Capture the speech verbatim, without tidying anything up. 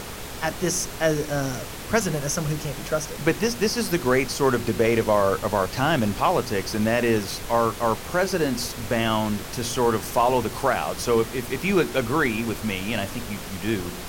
at this as uh, president as someone who can't be trusted. But this this is the great sort of debate of our of our time in politics, and that is, are are presidents bound to sort of follow the crowd? So if, if, if you agree with me, and I think you, you do,